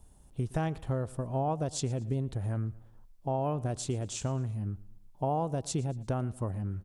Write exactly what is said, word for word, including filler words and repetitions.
He thanked her for all that she had been to him, all that she had shown him, all that she had done for him.